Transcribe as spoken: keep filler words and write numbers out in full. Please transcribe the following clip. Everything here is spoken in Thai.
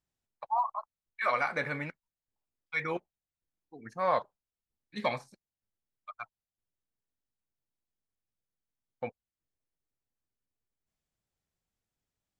ไม่ออกละเดอะเทอร์มินอลเคยดูผมชอบนี่ของผม